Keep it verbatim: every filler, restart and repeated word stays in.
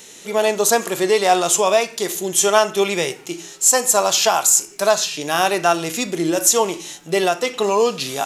rimanendo sempre fedele alla sua vecchia e funzionante Olivetti, senza lasciarsi trascinare dalle fibrillazioni della tecnologia